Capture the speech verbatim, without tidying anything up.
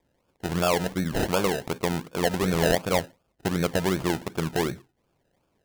Tornare più bello, perché l'obbligo nell'opera, pur ne poi giù per tempoli.